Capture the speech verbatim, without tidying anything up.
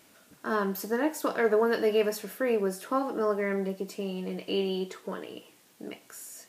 Um, so the next one, or the one that they gave us for free, was twelve milligram nicotine and eighty twenty mix.